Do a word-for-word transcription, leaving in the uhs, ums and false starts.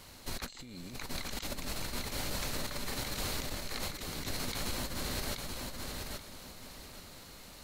key.